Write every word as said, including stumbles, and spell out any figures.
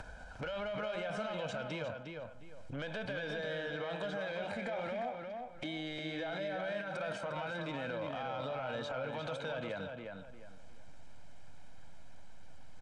Bro, bro, bro, y haz una cosa, tío. Métete desde el Banco de Bélgica, bro, y dale a ver a transformar el dinero a dólares, a ver cuántos te darían.